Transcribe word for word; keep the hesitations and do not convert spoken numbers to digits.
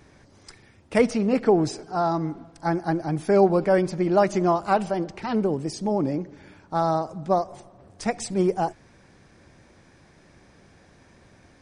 Katie Nichols um, and, and, and Phil were going to be lighting our Advent candle this morning, uh, but text me at